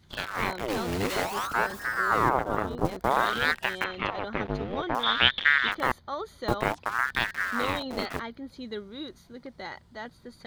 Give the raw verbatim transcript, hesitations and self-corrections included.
um, tells me that this was a smooth and and I don't have to wonder, because also knowing that I can see the roots, look at that, that's the